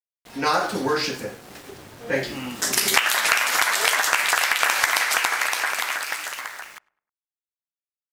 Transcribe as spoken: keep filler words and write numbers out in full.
not to worship it. Thank you.